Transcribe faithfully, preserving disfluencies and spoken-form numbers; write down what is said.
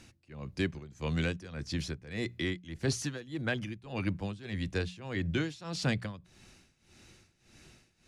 qui ont opté pour une formule alternative cette année. Et les festivaliers, malgré tout, ont répondu à l'invitation et deux cent cinquante